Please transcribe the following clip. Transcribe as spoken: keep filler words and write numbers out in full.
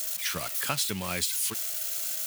truck customized for